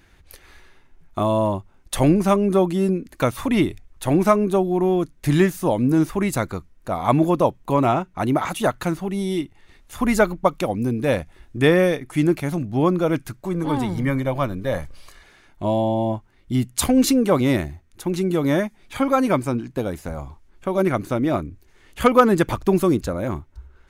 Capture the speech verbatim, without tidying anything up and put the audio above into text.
어, 정상적인 그러니까 소리 정상적으로 들릴 수 없는 소리 자극, 그러니까 아무것도 없거나 아니면 아주 약한 소리 소리 자극밖에 없는데 내 귀는 계속 무언가를 듣고 있는 걸 음. 이제 이명이라고 하는데 어, 이 청신경에 청신경에 혈관이 감쌀 때가 있어요. 혈관이 감싸면 혈관은 이제 박동성이 있잖아요.